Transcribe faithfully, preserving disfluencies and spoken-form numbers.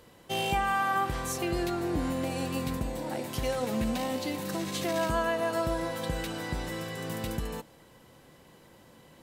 Magical child.